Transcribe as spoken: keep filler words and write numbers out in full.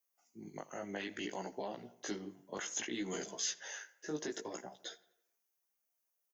Maybe on one, two, or three wheels, tilted or not.